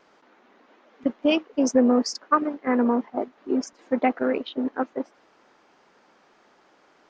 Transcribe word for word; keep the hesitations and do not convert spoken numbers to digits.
The pig is the most common animal head used for decoration of this.